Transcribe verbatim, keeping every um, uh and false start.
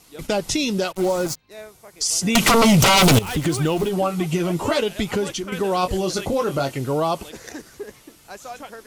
Yep. That team that was yeah, sneakily dominant because nobody wanted to give him credit because Jimmy Garoppolo's the quarterback and Garoppolo. I saw it perfect.